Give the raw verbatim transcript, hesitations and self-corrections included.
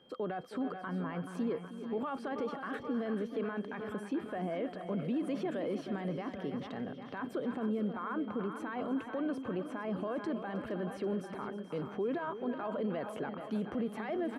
oder Zug an mein Ziel? Worauf sollte ich achten, wenn sich jemand aggressiv verhält? Und wie sichere ich meine Wertgegenstände? Dazu informieren Bahn, Polizei und Bundespolizei heute beim Präventionstag in Fulda und auch in Wetzlar. Die Polizei will